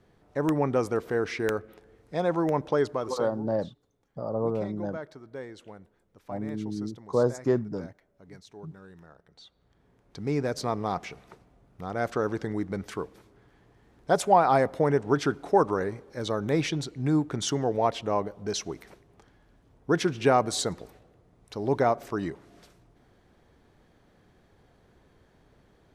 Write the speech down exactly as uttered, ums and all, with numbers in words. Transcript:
Everyone does their fair share, and everyone plays by the same rules. We can't go back to the days when the financial system was stacking the deck against ordinary Americans. To me, that's not an option, not after everything we've been through. That's why I appointed Richard Cordray as our nation's new consumer watchdog this week. Richard's job is simple: to look out for you.